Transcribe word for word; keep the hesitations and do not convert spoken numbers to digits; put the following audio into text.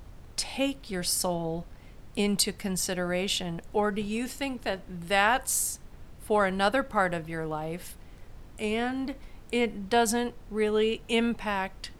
take your soul into consideration? Or do you think that that's for another part of your life and it doesn't really impact